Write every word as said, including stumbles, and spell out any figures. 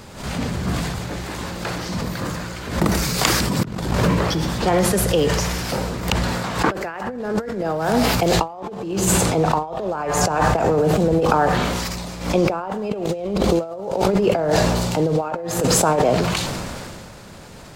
Genesis eight. But God remembered Noah and all the beasts and all the livestock that were with him in the ark. And God made a wind blow over the earth, and the waters subsided.